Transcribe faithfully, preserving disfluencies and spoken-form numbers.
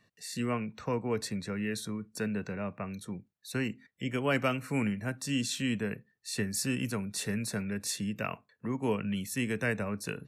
希望透过请求耶稣真的得到帮助。所以一个外邦妇女，她继续的显示一种虔诚的祈祷。如果你是一个代祷者，